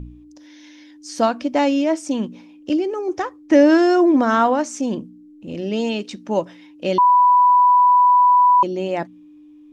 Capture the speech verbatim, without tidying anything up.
Só que daí, assim, ele não tá tão mal assim. Ele, tipo, ele, ele é